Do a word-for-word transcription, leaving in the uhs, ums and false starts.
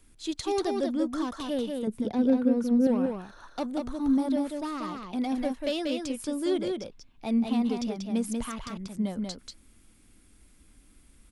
She told, she told of the blue cockades that the other girls wore, of the palmetto flag, and of her failure to salute it, and handed him Miss Patten's note.